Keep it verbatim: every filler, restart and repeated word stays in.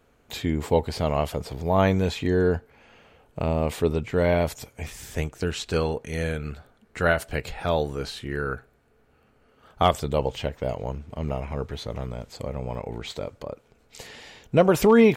to focus on offensive line this year uh, for the draft. I think they're still in draft pick hell this year. I'll have to double check that one. I'm not one hundred percent on that, so I don't want to overstep. But number three,